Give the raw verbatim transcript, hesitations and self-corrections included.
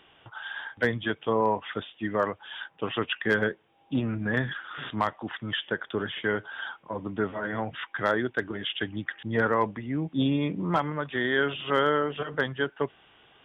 Będzie to festiwal troszeczkę inny smaków niż te, które się odbywają w kraju. Tego jeszcze nikt nie robił i mam nadzieję, że, że będzie to